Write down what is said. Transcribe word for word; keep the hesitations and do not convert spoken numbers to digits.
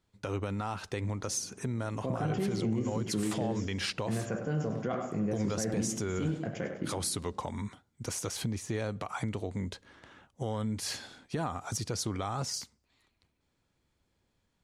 darüber nachdenken und das immer nochmal versuchen neu zu formen, den Stoff, um das Beste rauszubekommen. Das, das finde ich sehr beeindruckend. Und ja, als ich das so las,